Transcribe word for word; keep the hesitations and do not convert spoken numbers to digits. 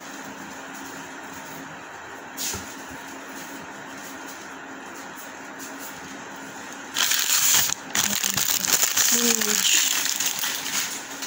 Huge.